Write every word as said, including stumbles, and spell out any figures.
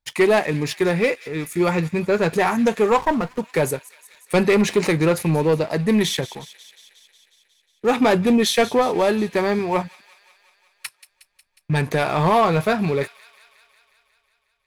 المشكله المشكله اهي في واحد اتنين تلاته، هتلاقي عندك الرقم مكتوب كذا. فانت ايه مشكلتك دلوقتي في الموضوع ده؟ قدم لي الشكوى. راح مقدم لي الشكوى وقال لي تمام، وراح ما انت اه انا فاهمه لك